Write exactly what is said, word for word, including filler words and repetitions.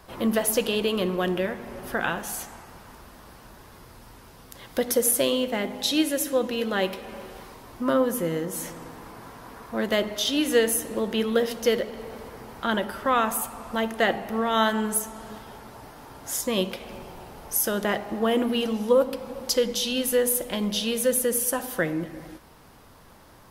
investigating in wonder for us. But to say that Jesus will be like Moses, or that Jesus will be lifted on a cross like that bronze snake, so that when we look to Jesus and Jesus' suffering,